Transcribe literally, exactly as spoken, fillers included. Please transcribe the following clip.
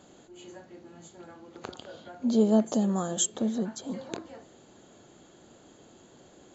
девятое мая что за день